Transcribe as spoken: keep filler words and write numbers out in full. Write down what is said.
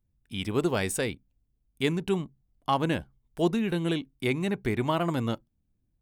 ഇരുപത് വയസ്സായി, എന്നിട്ടും അവന് പൊതുയിടങ്ങളിൽ എങ്ങനെ പെരുമാറണമെന്ന്